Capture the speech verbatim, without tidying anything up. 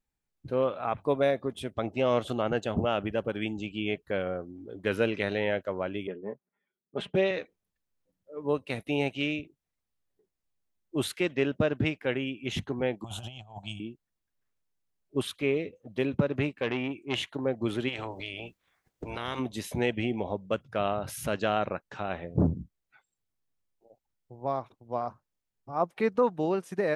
तो आपको मैं कुछ पंक्तियां और सुनाना चाहूंगा आबिदा परवीन जी की एक अ, गजल कह लें या कव्वाली कह लें। उस पे वो कहती हैं कि उसके दिल पर भी कड़ी इश्क में गुजरी होगी, उसके दिल पर भी कड़ी इश्क में गुजरी होगी, नाम जिसने भी मोहब्बत का सजा रखा है। वाह वाह, आपके तो बोल सीधे